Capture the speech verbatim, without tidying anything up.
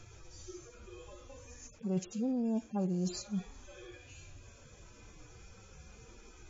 Включи мне Алису.